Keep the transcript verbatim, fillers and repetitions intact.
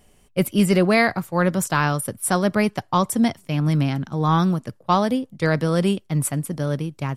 It's easy to wear, affordable styles that celebrate the ultimate family man, along with the quality, durability, and sensibility Dad